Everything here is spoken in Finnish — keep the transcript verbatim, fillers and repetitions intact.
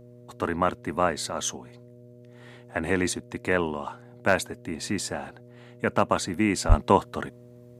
Tohtori Martti Weiss asui. Hän helisytti kelloa, päästettiin sisään ja tapasi viisaan tohtori